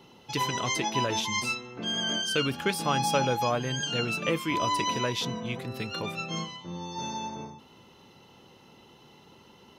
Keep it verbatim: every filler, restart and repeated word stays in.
different articulations. So with Chris Hine solo violin, there is every articulation you can think of.